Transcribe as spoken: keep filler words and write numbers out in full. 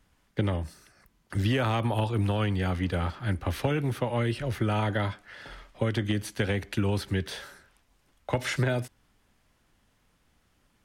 Genau. Wir haben auch im neuen Jahr wieder ein paar Folgen für euch auf Lager. Heute geht's direkt los mit Kopfschmerzen.